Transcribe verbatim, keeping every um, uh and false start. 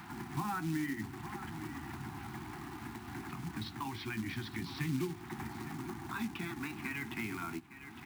Pardon me. Das ausländisches Gesindel. I can't make head or tail out of it.